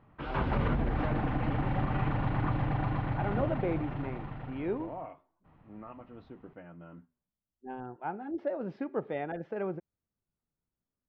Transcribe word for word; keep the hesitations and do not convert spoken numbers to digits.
I don't know the baby's name. Do you? Oh, not much of a super fan then. No, I didn't say I was a super fan. I just said it was